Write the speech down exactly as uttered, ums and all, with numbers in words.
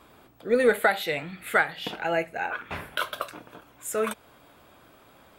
Really refreshing, fresh. I like that. So